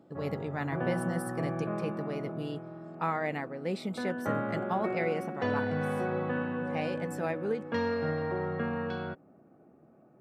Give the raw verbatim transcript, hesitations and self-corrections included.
The way that we run our business is going to dictate the way that we are in our relationships and, and all areas of our lives. Okay? And so I really...